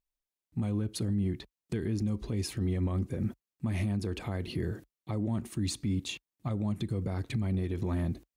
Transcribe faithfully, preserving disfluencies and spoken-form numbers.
My lips are mute. There is no place for me among them. My hands are tied here. I want free speech. I want to go back to my native land.